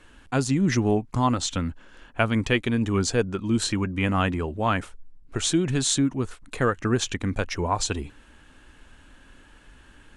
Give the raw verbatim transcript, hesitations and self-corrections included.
As usual, Coniston, having taken into his head that Lucy would be an ideal wife, pursued his suit with characteristic impetuosity.